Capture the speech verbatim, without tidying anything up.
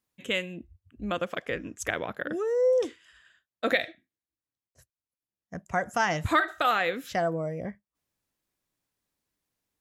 Anakin motherfucking Skywalker. Woo. Okay. Part five. Part five. Shadow Warrior.